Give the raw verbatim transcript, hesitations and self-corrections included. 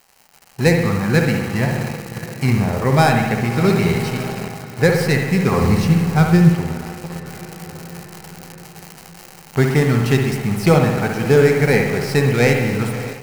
Leggo nella Bibbia in Romani capitolo dieci, versetti dodici a ventuno. Poiché non c'è distinzione tra giudeo e greco, essendo egli lo